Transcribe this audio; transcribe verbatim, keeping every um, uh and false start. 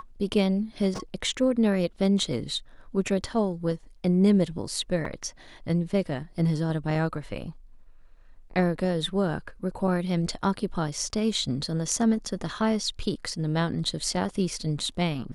begin his extraordinary adventures, which are told with inimitable spirit and vigor in his autobiography. Arago's work required him to occupy stations on the summits of the highest peaks in the mountains of southeastern Spain,